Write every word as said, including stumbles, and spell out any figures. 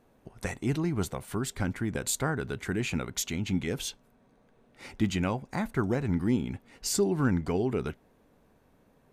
that Italy was the first country that started the tradition of exchanging gifts? Did you know, after red and green, silver and gold are the